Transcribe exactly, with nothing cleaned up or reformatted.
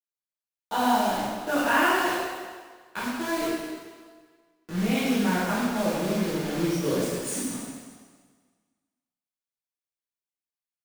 Uh, so I, I'm quite managing my, I'm called managing my resources.